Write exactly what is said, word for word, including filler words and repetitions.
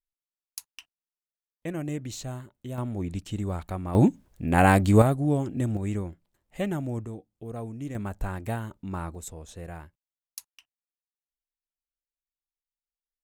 Ĩno nĩ mbica ya mũithikiri wa Kamau, na rangi waguo nĩ mũirũ. Hena mũndũ ũraunire matanga ma gũcocera.